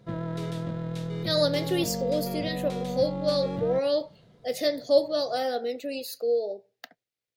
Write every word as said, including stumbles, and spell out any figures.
Elementary school students from Hopewell Rural attend Hopewell Elementary School.